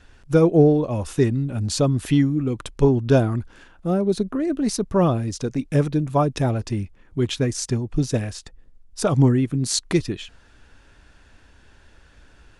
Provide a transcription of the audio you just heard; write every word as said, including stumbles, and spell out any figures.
Though all are thin and some few looked pulled down, I was agreeably surprised at the evident vitality which they still possessed. Some were even skittish.